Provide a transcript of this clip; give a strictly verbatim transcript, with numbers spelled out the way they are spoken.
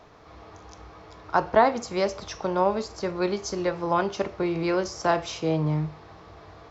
отправить весточку новости вылетели в лончер появилось сообщение